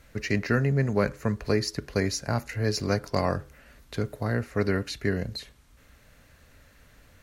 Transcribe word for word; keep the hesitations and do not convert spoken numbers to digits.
which a journeyman went from place to place after his Leclar to acquire further experience.